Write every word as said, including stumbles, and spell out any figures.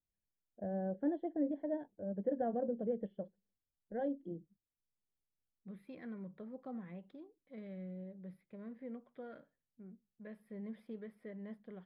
آه، فانا شايفه ان دي حاجه آه، بترجع برضه لطبيعه الشخص. رايك ايه؟ بصي انا متفقة معاكي، آه بس كمان في نقطة، بس نفسي بس الناس